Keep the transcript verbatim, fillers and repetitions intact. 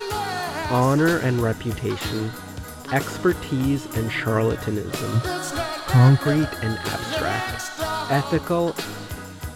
honor and reputation, expertise and charlatanism, concrete and abstract, ethical